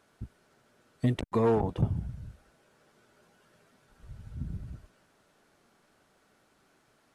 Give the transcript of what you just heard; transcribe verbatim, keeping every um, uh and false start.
Into gold.